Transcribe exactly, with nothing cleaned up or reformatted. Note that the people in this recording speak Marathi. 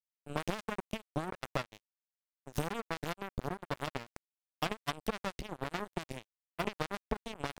नदीसारखी गोड असावी, जरी वेगाने धरून वाहावे आणि आमच्यासाठी वनौषधी आणि वनस्पती मदत